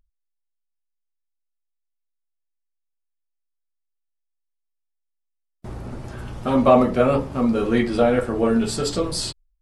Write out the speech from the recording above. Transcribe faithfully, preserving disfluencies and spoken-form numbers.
I'm Bob McDonough. I'm the lead designer for Wilderness Systems.